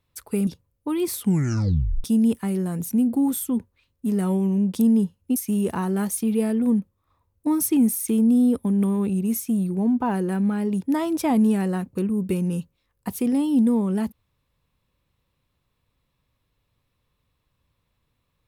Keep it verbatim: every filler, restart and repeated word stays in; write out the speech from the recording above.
Square orísun Guinea Islands ní gúúsù ìlà oòrùn Guinea ní ti ààlà Sierra Leone, wọ́n sì ń ṣe ní ọ̀nà ìrísí ìwọ̀nba ààlà Mali. Niger ní ààlà pẹ̀lú Benin àti lẹ́yìn náà láti